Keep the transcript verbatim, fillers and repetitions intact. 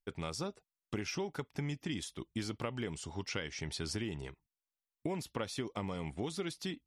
лет назад пришел к оптометристу из-за проблем с ухудшающимся зрением. Он спросил о моем возрасте